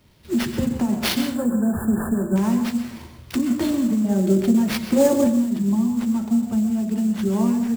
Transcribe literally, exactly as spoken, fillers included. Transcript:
expectativas da sociedade, entendendo que nós temos nas mãos uma companhia grandiosa